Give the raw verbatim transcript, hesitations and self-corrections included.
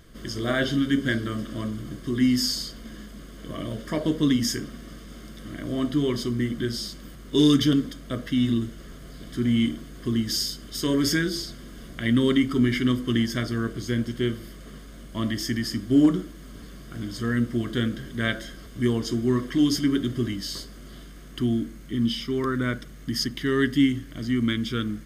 is largely dependent on the police, or proper policing. I want to also make this urgent appeal to the police services. I know the Commissioner of Police has a representative on the C D C board, and it's very important that we also work closely with the police to ensure that the security, as you mentioned,